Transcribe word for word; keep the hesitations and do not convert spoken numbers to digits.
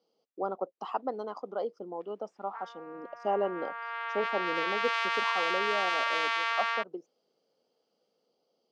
وأنا كنت حابة إن أنا آخُد رأيِك في الموضوع ده الصراحة، عشان فعلًا شايفة إن نماذج كتير حواليّا آآ بتتأثّر بال